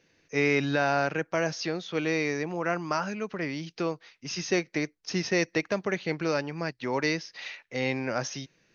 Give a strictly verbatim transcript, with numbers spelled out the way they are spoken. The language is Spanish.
Eh, la reparación suele demorar más de lo previsto y si se, detec- si se detectan, por ejemplo, daños mayores en así